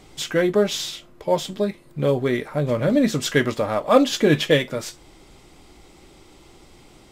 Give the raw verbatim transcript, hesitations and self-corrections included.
subscribers, possibly. No, wait, hang on. How many subscribers do I have? I'm just going to check this.